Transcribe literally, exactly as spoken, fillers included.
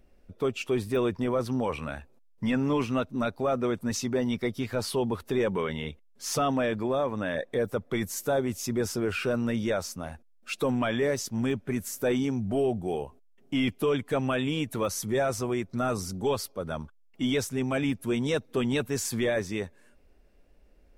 то, что сделать невозможно. Не нужно накладывать на себя никаких особых требований. Самое главное – это представить себе совершенно ясно, что, молясь, мы предстоим Богу, и только молитва связывает нас с Господом. И если молитвы нет, то нет и связи.